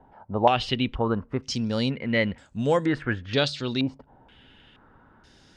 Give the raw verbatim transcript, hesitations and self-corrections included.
The Lost City pulled in fifteen million dollars, and then Morbius was just released